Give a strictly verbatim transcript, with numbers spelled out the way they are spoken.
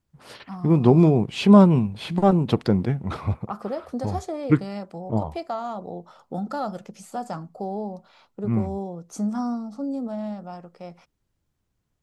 이건 어. 너무 심한, 심한 접대인데? 아, 그래? 근데 어, 사실 그렇- 이게 뭐 어, 커피가 뭐 원가가 그렇게 비싸지 않고 음, 그리고 진상 손님을 막 이렇게